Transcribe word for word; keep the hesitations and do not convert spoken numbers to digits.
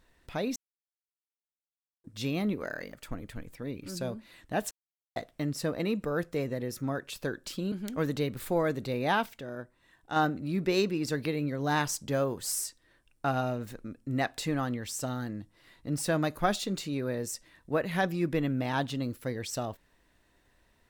Pisces January of twenty twenty-three. Mm-hmm. So that's it. And so any birthday that is March thirteenth mm-hmm. or the day before or the day after, um, you babies are getting your last dose of Neptune on your sun. And so my question to you is, what have you been imagining for yourself?